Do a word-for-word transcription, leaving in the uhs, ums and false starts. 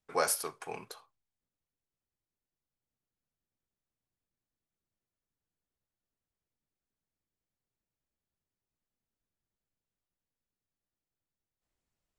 Questo è il punto.